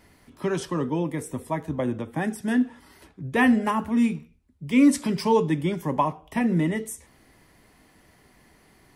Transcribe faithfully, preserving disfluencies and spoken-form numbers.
Could have scored a goal, gets deflected by the defenseman. Then Napoli gains control of the game for about ten minutes.